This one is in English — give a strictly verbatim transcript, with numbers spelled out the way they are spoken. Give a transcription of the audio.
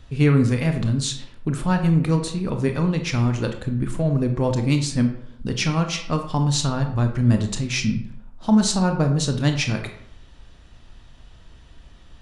hearing the evidence, would find him guilty of the only charge that could be formally brought against him, the charge of homicide by premeditation, homicide by misadventure.